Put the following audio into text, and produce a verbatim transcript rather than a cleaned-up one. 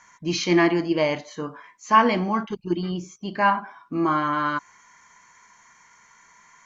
di scenario diverso. Sal è molto turistica, ma